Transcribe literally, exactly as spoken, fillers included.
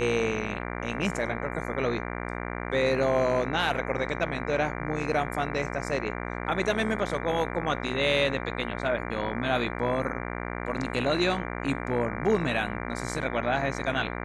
eh, en Instagram creo que fue que lo vi. Pero nada, recordé que también tú eras muy gran fan de esta serie. A mí también me pasó como, como a ti de, de pequeño, ¿sabes? Yo me la vi por, por Nickelodeon y por Boomerang. No sé si recuerdas ese canal.